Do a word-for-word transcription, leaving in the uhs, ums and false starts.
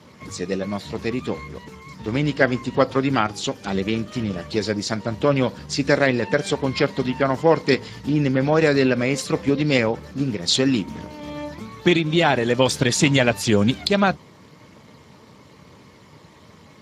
del nostro territorio. Domenica ventiquattro di marzo alle venti nella chiesa di Sant'Antonio si terrà il terzo concerto di pianoforte in memoria del maestro Pio Di Meo. L'ingresso è libero. Per inviare le vostre segnalazioni chiamate